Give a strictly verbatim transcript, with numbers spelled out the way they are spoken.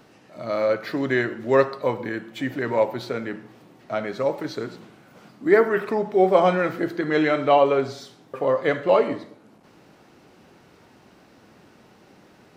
uh, through the work of the Chief Labor Officer and, the, and his officers, we have recouped over one hundred fifty million dollars for employees.